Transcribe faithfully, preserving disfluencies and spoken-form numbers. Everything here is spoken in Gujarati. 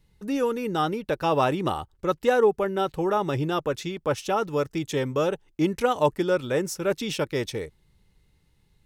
દર્દીઓની નાની ટકાવારીમાં, પ્રત્યારોપણના થોડા મહિના પછી પશ્ચાદવર્તી ચેમ્બર ઇન્ટ્રાઓક્યુલર લેન્સ રચી શકે છે.